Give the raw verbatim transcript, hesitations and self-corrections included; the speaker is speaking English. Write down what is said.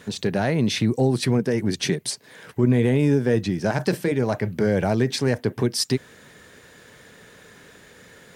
today, and she all she wanted to eat was chips. Wouldn't eat any of the veggies. I have to feed her like a bird. I literally have to put stick.